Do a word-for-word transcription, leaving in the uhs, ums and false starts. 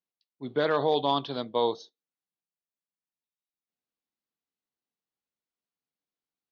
We better hold on to them both.